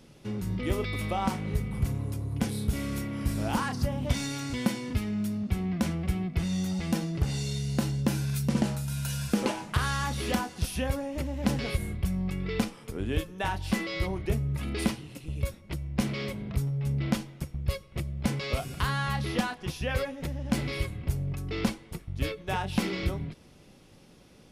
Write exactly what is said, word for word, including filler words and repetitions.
Give up a fire cruise, I say. I shot the sheriff, did not shoot no deputy. I shot the sheriff, did not shoot no